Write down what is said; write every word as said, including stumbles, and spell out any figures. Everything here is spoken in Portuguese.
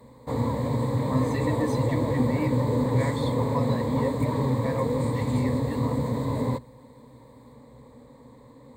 Mas ele decidiu primeiro pegar sua padaria e colocar algum dinheiro de lá.